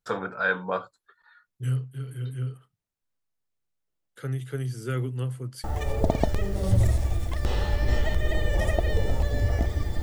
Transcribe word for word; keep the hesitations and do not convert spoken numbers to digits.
mit einem macht. Ja, ja, ja, ja. Kann ich, kann ich sehr gut nachvollziehen.